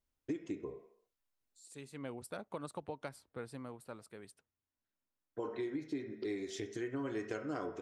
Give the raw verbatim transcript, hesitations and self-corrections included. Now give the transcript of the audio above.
Díptico. Sí, sí me gusta. Conozco pocas, pero sí me gustan las que he visto. Porque, viste, eh, se estrenó El Eternauta.